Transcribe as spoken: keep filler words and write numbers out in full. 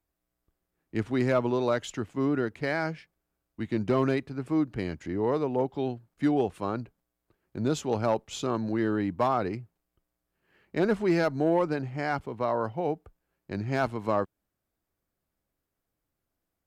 If we have a little extra food or cash, we can donate to the food pantry or the local fuel fund, and this will help some weary body. And if we have more than half of our hope and half of our